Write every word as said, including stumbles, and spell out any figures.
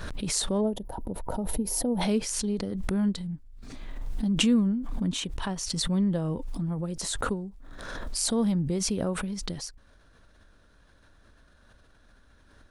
He swallowed a cup of coffee so hastily that it burned him. And June, when she passed his window on her way to school, saw him busy over his desk.